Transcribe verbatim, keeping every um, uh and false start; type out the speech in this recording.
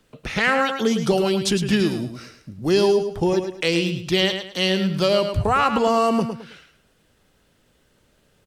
apparently going to do will put a dent in the problem.